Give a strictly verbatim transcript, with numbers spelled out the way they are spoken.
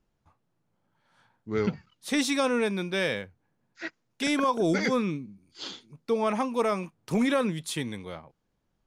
왜요? 세 시간을 했는데 게임하고 오 분 동안 한 거랑 동일한 위치에 있는 거야.